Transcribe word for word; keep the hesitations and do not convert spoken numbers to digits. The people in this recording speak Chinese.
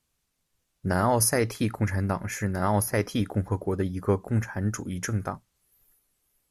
南奥塞梯共产党是南奥塞梯共和国的一个共产主义政党。